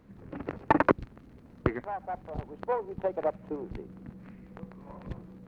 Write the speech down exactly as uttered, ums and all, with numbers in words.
We suppose we take it up Tuesday.